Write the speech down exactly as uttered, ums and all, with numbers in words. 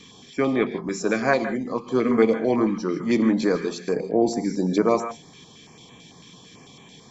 yapıp mesela her gün atıyorum böyle onuncu, yirminci ya da işte on sekizinci rast